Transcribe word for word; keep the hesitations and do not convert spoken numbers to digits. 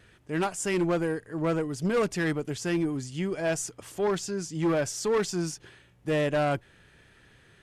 They're not saying whether whether it was military, but they're saying it was U S forces, U S sources that uh,